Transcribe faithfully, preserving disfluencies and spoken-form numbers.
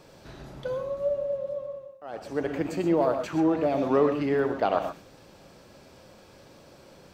All right, so we're going to continue our tour down the road here. We've got our